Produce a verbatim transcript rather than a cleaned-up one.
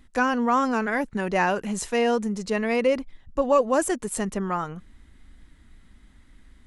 Gone wrong on Earth, no doubt, has failed and degenerated, but what was it that sent him wrong?